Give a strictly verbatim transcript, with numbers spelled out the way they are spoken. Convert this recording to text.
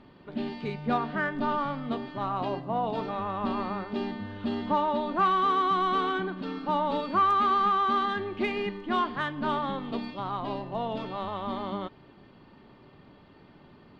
Keep your hand on the plow, hold on, hold on, hold on. Keep your hand on the plow, hold on.